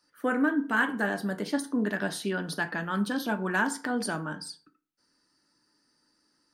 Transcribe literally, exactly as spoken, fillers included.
Formen part de les mateixes congregacions de canonges regulars que els homes.